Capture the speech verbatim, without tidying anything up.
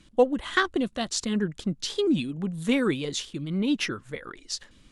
What would happen if that standard continued would vary as human nature varies.